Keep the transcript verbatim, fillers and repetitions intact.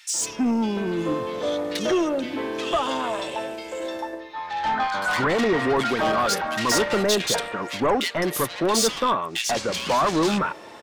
Grammy Award-winning artist Marissa Manchester wrote and performed the song as a barroom mouse.